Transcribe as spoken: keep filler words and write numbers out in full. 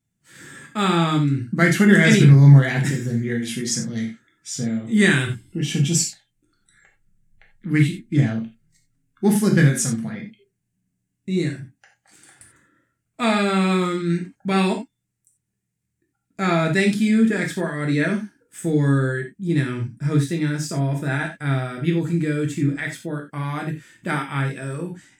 Um, My Twitter has any, been a little more active than yours recently, so yeah, we should just we yeah we'll flip it at some point. Yeah. Um. Well. Uh. Thank you to Export Audio for, you know, hosting us, all of that. Uh, people can go to export odd dot io